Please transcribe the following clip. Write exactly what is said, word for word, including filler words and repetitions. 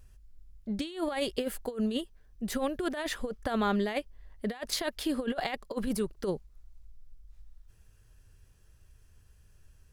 DYF কর্মী ঝন্টু দাস হত্যা মামলায় রাজসাক্ষী হল এক অভিযুক্ত